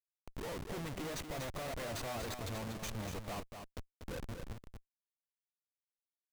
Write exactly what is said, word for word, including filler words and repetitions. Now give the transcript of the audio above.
kumminkin Espanja Kanarian saarista, se on yksi noin tota